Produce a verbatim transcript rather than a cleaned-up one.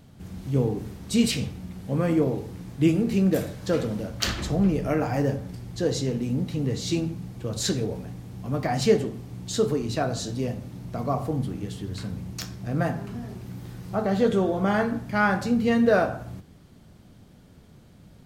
有激情，我们有聆听的这种的从你而来的这些聆听的心所赐给我们。我们感谢主赐福以下的时间，祷告奉主耶稣的圣名，阿们。好，感谢主。我们看今天的